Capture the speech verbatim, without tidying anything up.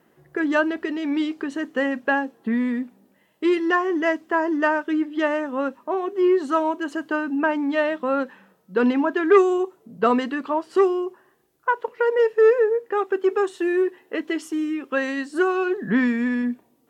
que Yannick Némique s'était battu. Il allait à la rivière en disant de cette manière « Donnez-moi de l'eau dans mes deux grands seaux ». A-t-on jamais vu qu'un petit bossu était si résolu?